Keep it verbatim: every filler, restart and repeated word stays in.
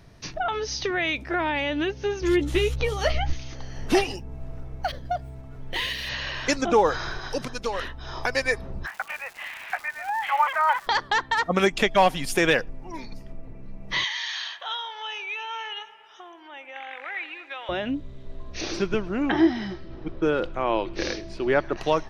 I'm straight crying. This is ridiculous. Hey! In the door. Open the door. I'm in it. I'm in it. I'm in it. No, I'm not. I'm gonna kick off you. Stay there. Oh my god. Oh my god. Where are you going? To the room. With the. Oh, okay. So we have to plug